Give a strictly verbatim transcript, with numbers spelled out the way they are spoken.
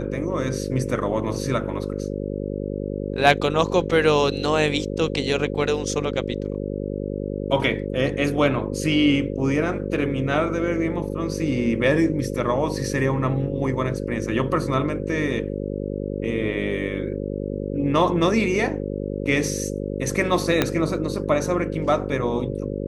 tengo es míster Robot, no sé si la conozcas. La conozco, pero no he visto que yo recuerde un solo capítulo. Ok, eh, es bueno. Si pudieran terminar de ver Game of Thrones y ver míster Robot, sí sería una muy buena experiencia. Yo personalmente eh, no, no diría que es... Es que no sé, es que no se, no se parece a Breaking Bad, pero